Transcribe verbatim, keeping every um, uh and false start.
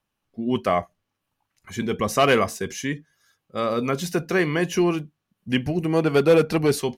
cu Utah și în deplasare la Sepsi. În aceste trei meciuri, din punctul meu de vedere, trebuie să